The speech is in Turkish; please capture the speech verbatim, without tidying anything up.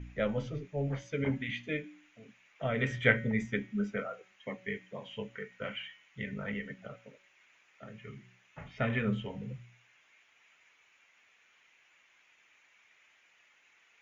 Ya masasız olması sebebi de işte aile sıcaklığını hissettirmesi herhalde. Mutfakta yapılan sohbetler, yenilen yemekler falan. Bence öyle. Sence nasıl olmalı?